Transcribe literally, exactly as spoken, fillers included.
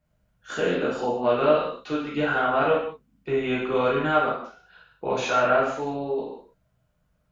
خیلی خوب، حالا تو دیگه همه رو به یه گاری نبند، با شرف و